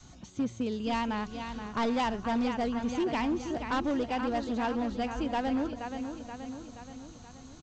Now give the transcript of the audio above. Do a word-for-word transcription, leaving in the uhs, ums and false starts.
siciliana al llarg de més de vint-i-cinc anys, ha publicat diversos àlbums d'èxit, ha venut